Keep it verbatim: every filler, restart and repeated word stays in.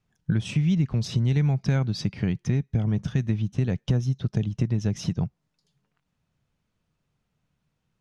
Le suivi des consignes élémentaires de sécurité permettrait d'éviter la quasi-totalité des accidents.